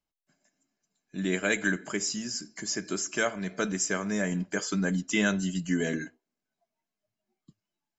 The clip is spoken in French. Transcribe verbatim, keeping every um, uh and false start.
Les règles précisent que cet Oscar n'est pas décerné à une personnalité individuelle.